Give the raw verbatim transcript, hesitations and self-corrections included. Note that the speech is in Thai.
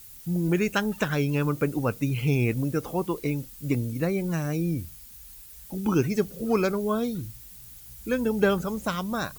มึงไม่ได้ตั้งใจไงมันเป็นอุบัติเหตุมึงจะโทษตัวเองอย่างนี้ได้ยังไงกูเบื่อที่จะพูดแล้วนะเว้ยเรื่องเดิมๆซ้ำๆอ่ะ